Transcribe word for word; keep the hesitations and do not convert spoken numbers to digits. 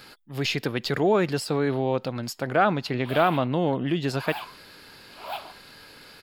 высчитывать рой для своего там Инстаграма, Телеграма. Ну, люди захотят...